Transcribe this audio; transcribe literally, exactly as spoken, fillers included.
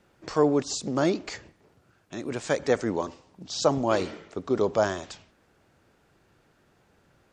emperor would make, and it would affect everyone in some way, for good or bad.